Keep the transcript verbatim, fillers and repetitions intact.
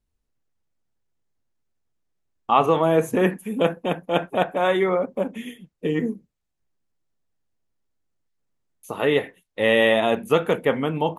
عظمة يا ساتر. ايوه. ايوه. صحيح. آه، اتذكر كمان موقف